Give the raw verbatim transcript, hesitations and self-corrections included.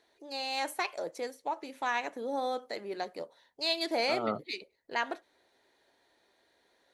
nghe sách ở trên Spotify các thứ hơn, tại vì là, kiểu, nghe như thế mình Ờ. có thể làm bất